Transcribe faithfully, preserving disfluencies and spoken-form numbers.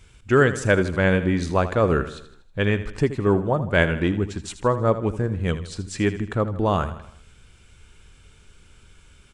Durance had his vanities like others, and in particular one vanity which had sprung up within him since he had become blind.